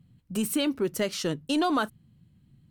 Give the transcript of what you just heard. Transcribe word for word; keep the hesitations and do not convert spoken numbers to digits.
the same protection. E no matter